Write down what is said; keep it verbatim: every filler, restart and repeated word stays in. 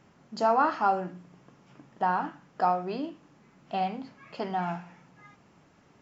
Jawaharlal Gauri and Ketna